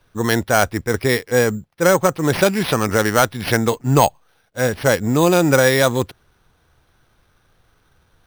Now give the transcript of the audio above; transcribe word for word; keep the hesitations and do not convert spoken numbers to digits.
argomentati, perché eh, tre o quattro messaggi sono già arrivati dicendo no, eh, cioè non andrei a votare